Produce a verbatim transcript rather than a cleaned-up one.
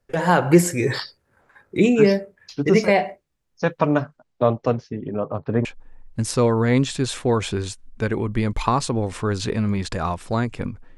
udah habis gitu. Iya, Terus itu jadi saya, kayak saya pernah nonton si Lord of the Rings. And so arranged his forces that it would be impossible for his enemies to outflank him.